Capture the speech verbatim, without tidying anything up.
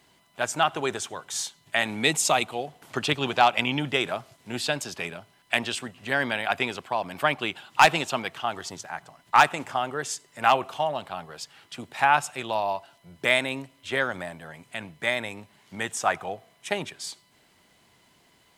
That's not the way this works. And mid-cycle, particularly without any new data, new census data, and just gerrymandering, I think is a problem. And frankly, I think it's something that Congress needs to act on. I think Congress, and I would call on Congress, to pass a law banning gerrymandering and banning mid-cycle changes.